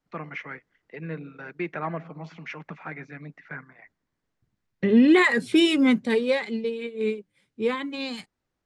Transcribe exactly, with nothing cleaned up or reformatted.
محترمه شويه، لان ال- بيئه العمل في مصر مش الطف حاجه زي ما انت فاهمه يعني. لا، في متهيألي يعني